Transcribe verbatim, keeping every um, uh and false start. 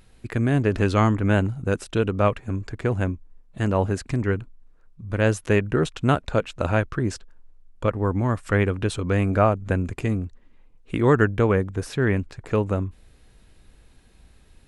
He commanded his armed men that stood about him to kill him, and all his kindred. But as they durst not touch the high priest, but were more afraid of disobeying God than the king, he ordered Doeg the Syrian to kill them.